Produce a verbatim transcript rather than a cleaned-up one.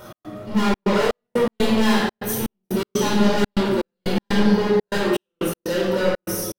ntabwo ari umwanya ushinzwe cyangwa ntabwo ari nta nubwo bwari ubushobozi bwari bwabuze